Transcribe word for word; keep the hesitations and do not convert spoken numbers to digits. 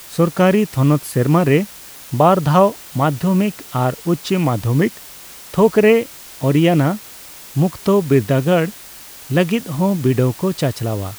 ᱥᱚᱨᱠᱟᱨᱤ ᱛᱷᱚᱱᱚᱛ ᱥᱮᱨᱢᱟ ᱨᱮ ᱵᱟᱨ ᱫᱷᱟᱣ ᱢᱟᱫᱽᱫᱷᱚᱢᱤᱠ ᱟᱨ ᱩᱪᱪᱚ ᱢᱟᱫᱽᱫᱷᱚᱢᱤᱠ ᱛᱷᱚᱠᱨᱮ ᱚᱨᱤᱭᱟᱱᱟ ᱢᱩᱠᱛᱚ ᱵᱤᱨᱫᱟᱹᱜᱟᱲ ᱞᱟᱹᱜᱤᱫ ᱦᱚᱸ ᱵᱤᱰᱟᱹᱣ ᱠᱚ ᱪᱟᱪᱞᱟᱣᱼᱟ ᱾